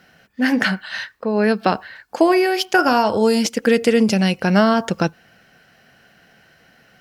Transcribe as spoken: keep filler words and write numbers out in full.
なんか、こうやっぱ、こういう人が応援してくれてるんじゃないかなとか